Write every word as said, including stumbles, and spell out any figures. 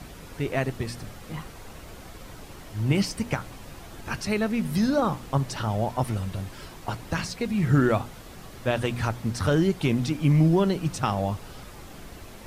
Det er det bedste. Ja. Næste gang, der taler vi videre om Tower of London. Og der skal vi høre, hvad Richard den tredje gemte i murene i Tower.